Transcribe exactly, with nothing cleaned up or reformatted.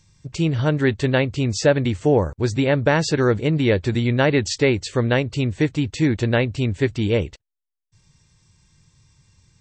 nineteen hundred to nineteen seventy-four was the ambassador of India to the United States from nineteen fifty-two to nineteen fifty-eight.